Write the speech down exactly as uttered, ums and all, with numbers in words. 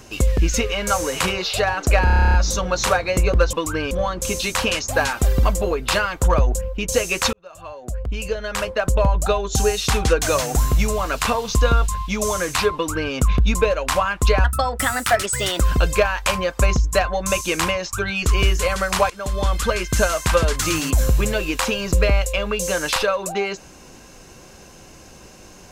He's hitting all the his shots, got so much swagger, yo, let's believe. One kid you can't stop, my boy John Crow, he take it to the hole. He gonna make that ball go, switch to the goal. You wanna post up, you wanna dribble in, you better watch out for Colin Ferguson. A guy in your face that will make you miss threes is Aaron White, no one plays tougher D. We know your team's bad and we gonna show this.